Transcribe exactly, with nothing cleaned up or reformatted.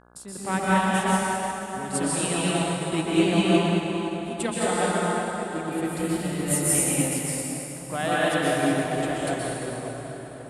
To the podcast, there's a meal, big meal. You jump out, give you fifteen minutes. Quiet as a baby.